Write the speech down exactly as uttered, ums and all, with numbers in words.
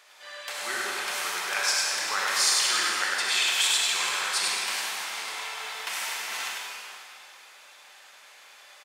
We're looking for the best and brightest security practitioners to join our team.